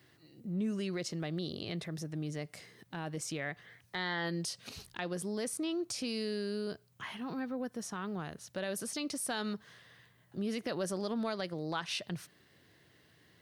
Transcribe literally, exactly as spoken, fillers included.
newly written by me in terms of the music uh, this year. And I was listening to, I don't remember what the song was, but I was listening to some music that was a little more like lush and